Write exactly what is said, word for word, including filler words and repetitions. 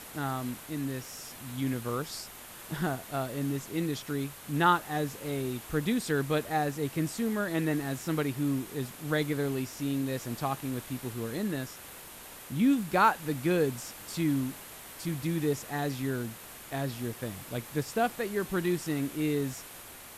um, in this universe, uh, in this industry, not as a producer, but as a consumer, and then as somebody who is regularly seeing this and talking with people who are in this, you've got the goods to to do this as your as your thing. Like, the stuff that you're producing is